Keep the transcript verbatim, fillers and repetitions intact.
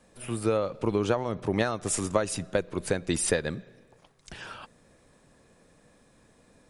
За продължаваме промяната с двадесет и пет процента и седем процента.